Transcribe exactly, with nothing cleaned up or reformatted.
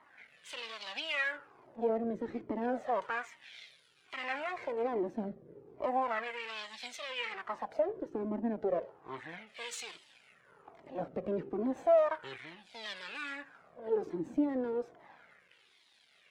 Salir en la vía, llevar un mensaje de esperanza o paz, para la vida en general, o sea, es decir, a ver, la defensa de la vida de la concepción es una muerte natural. Uh-huh. Es decir, los pequeños por nacer, uh-huh. la mamá, los ancianos,